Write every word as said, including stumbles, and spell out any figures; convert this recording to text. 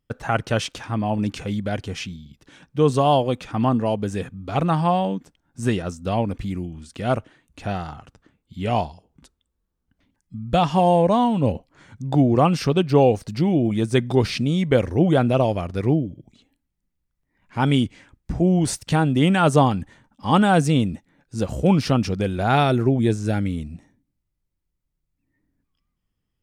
ترکش کمان کی برکشید، دو زاغ کمان را به زه برنهاد، ز یزدان پیروزگر کرد یاد. بهاران و گوران شده جفت جوی، ز گشنی به روی اندر آورده روی. همی پوست کندین از آن آن از این، ز خونشان شده لعل روی زمین.